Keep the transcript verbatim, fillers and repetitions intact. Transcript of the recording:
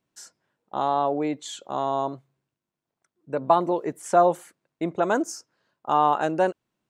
uh, which um, the bundle itself implements, uh, and then